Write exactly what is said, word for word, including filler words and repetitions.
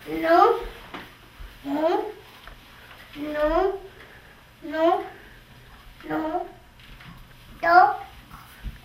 No. No. No. No. No. No.